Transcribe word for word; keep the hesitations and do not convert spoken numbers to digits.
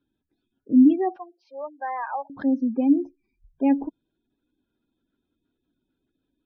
In dieser Funktion war er auch Präsident der